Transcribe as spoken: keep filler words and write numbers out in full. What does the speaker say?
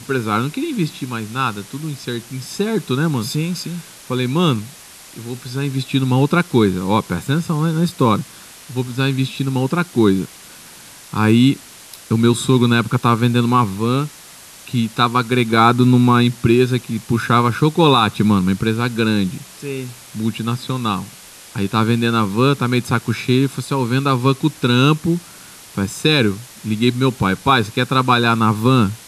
O empresário não queria investir mais nada, tudo incerto, incerto, né, mano? Sim, sim. Falei, mano, eu vou precisar investir numa outra coisa. Ó, presta atenção, né, na história. Eu vou precisar investir numa outra coisa. Aí, o meu sogro na época tava vendendo uma van que tava agregado numa empresa que puxava chocolate, mano. Uma empresa grande. Sim. Multinacional. Aí tava vendendo a van, tá meio de saco cheio. Falei assim, ó, eu vendo a van com o trampo. Falei, sério? Liguei pro meu pai. Pai, você quer trabalhar na van?